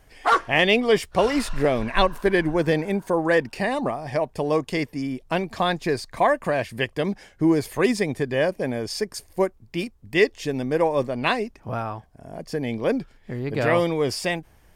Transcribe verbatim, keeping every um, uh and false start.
An English police drone outfitted with an infrared camera helped to locate the unconscious car crash victim who was freezing to death in a six-foot deep ditch in the middle of the night. Wow. Uh, that's in England. There you the go. The drone was sent